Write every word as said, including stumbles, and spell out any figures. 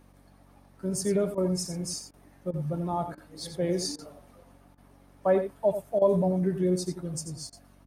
Consider, for instance, the Banach space pipe of all bounded real sequences.